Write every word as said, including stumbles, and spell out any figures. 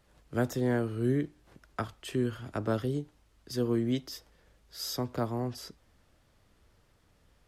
vingt et un rue Arthur Habary, zéro huit, cent quarante